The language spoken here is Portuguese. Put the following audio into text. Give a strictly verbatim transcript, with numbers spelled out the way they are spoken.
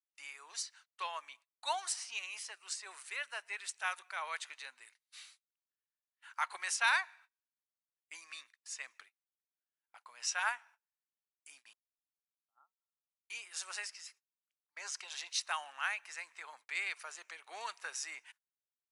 Deus tome consciência do seu verdadeiro estado caótico diante dele. A começar em mim, sempre. A começar em mim. E se vocês quiserem, mesmo que a gente está online, quiser interromper, fazer perguntas, e